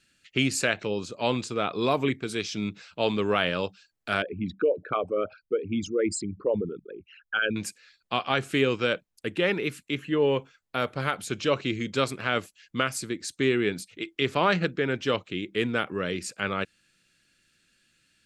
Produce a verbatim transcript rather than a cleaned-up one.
He settles onto that lovely position on the rail. Uh, he's got cover, but he's racing prominently. And I, I feel that, again, if if you're uh, perhaps a jockey who doesn't have massive experience, if I had been a jockey in that race and I